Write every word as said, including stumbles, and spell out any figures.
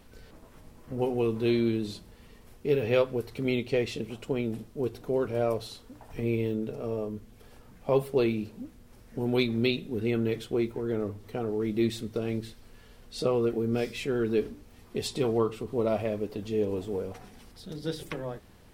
What we'll do is it'll help with the communications between with the courthouse, and um, hopefully when we meet with him next week, we're going to kind of redo some things so that we make sure that it still works with what I have at the jail as well. So is this for like